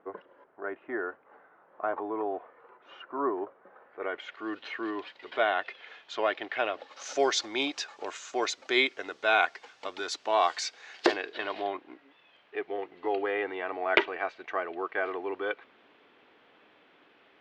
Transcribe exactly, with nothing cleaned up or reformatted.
right here, I have a little screw that I've screwed through the back so I can kind of force meat or force bait in the back of this box, and it, and it won't it won't go away, and the animal actually has to try to work at it a little bit.